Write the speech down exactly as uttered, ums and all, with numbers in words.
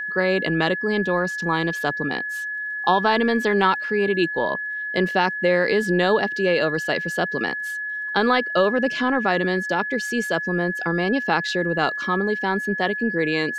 grade and medically endorsed line of supplements. All vitamins are not created equal. In fact, there is no F D A oversight for supplements. Unlike over-the-counter vitamins, Doctor C supplements are manufactured without commonly found synthetic ingredients